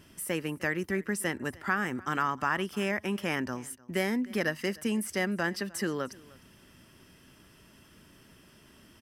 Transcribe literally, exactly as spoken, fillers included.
saving thirty-three percent with Prime on all body care and candles. Then get a fifteen stem bunch of tulips